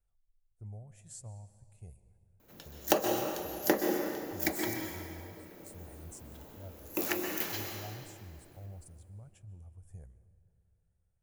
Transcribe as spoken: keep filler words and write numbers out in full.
The more she saw of the king, the more she saw so handsome and clever, and at last she was almost as much in love with him.